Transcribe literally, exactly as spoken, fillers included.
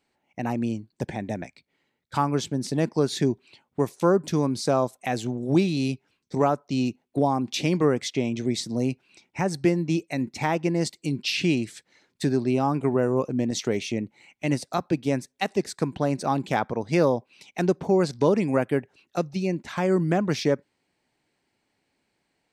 and I mean the pandemic. Congressman San Nicolas, who referred to himself as we throughout the Guam Chamber Exchange recently, has been the antagonist in chief to the Leon Guerrero administration and is up against ethics complaints on Capitol Hill and the poorest voting record of the entire membership